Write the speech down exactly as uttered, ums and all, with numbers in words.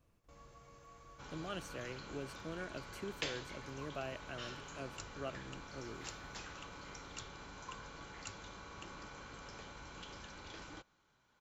The monastery was owner of two-thirds of the nearby island of Rotorua.